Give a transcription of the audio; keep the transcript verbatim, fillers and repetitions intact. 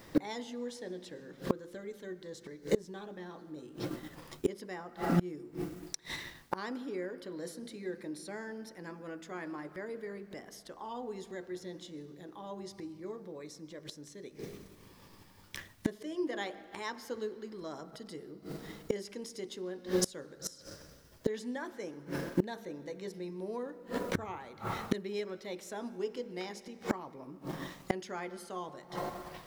as your senator for the thirty-third District is not about me. It's about you. I'm here to listen to your concerns, and I'm going to try my very, very best to always represent you and always be your voice in Jefferson City. The thing that I absolutely love to do is constituent service. There's nothing, nothing that gives me more pride than being able to take some wicked, nasty problem and try to solve it.